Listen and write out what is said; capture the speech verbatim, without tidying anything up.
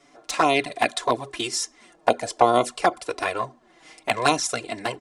tied at twelve apiece, but Kasparov kept the title. And lastly, in nineteen